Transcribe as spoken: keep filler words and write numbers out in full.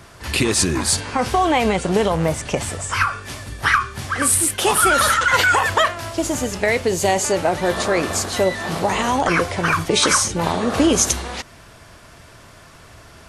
Kisses. Her full name is Little Miss Kisses. This is Kisses. Kisses is very possessive of her treats. She'll growl and become a vicious, snarling beast.